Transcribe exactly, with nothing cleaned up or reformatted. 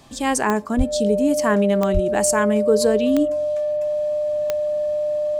یکی از ارکان کلیدی تامین مالی و سرمایه‌گذاری